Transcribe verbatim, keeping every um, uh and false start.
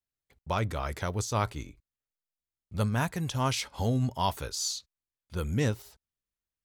by Guy Kawasaki. The Macintosh Home Office. The Myth